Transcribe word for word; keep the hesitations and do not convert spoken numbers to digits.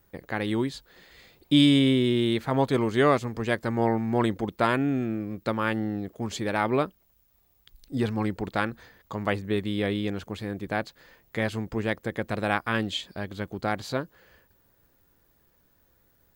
cara i ulls, i fa molta il·lusió, és un projecte molt, molt important, un tamany considerable, i és molt important, com vaig bé dir ahir en el Consell d'Entitats, que és un projecte que tardarà anys a executar-se.